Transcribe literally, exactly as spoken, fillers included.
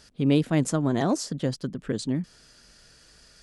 He may find someone else, suggested the prisoner.